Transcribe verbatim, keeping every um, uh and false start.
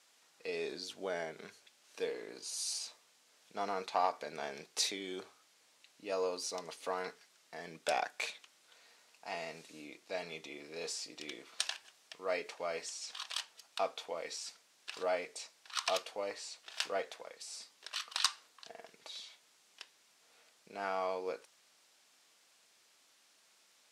is when there's none on top and then two yellows on the front and back. And you then you do this, you do right twice, up twice, right, up twice, right twice. And now let's